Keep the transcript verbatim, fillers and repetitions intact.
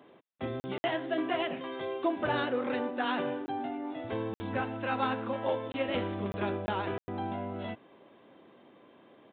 ¿Quieres vender, comprar o rentar? ¿Buscas trabajo o quieres contratar?